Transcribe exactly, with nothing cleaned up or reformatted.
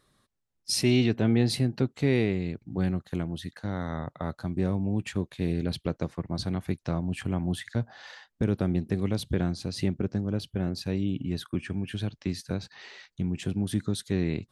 Sí, yo también siento que, bueno, que la música ha cambiado mucho, que las plataformas han afectado mucho la música, pero también tengo la esperanza, siempre tengo la esperanza y, y escucho muchos artistas y muchos músicos